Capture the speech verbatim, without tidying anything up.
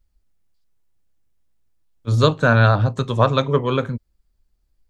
بالظبط، يعني حتى الدفعات الاكبر بيقول لك